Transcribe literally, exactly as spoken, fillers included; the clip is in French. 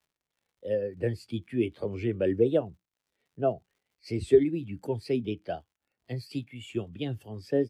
euh, d'institut étranger malveillant. Non, c'est celui du Conseil d'État, institution bien française